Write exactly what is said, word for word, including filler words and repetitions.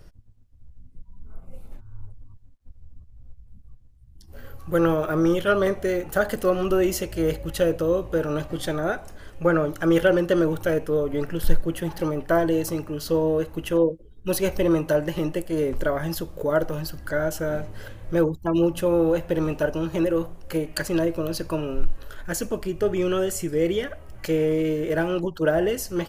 Bueno, a mí realmente, sabes que todo el mundo dice que escucha de todo, pero no escucha nada. Bueno, a mí realmente me gusta de todo. Yo incluso escucho instrumentales, incluso escucho música experimental de gente que trabaja en sus cuartos, en sus casas. Me gusta mucho experimentar con géneros que casi nadie conoce, como hace poquito vi uno de Siberia que eran guturales